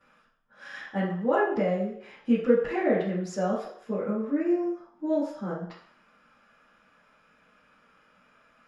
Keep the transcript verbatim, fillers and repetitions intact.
And one day he prepared himself for a real wolf hunt.